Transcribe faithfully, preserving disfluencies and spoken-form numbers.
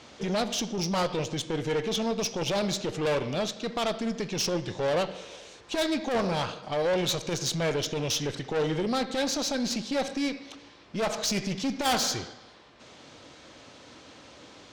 την αύξηση κρουσμάτων στις περιφερειακές ενότητες Κοζάνης και Φλόρινας και παρατηρείται και σε όλη τη χώρα. Ποια είναι η εικόνα όλες αυτές τις μέρες στο νοσηλευτικό ίδρυμα και αν σας ανησυχεί αυτή η αυξητική τάση?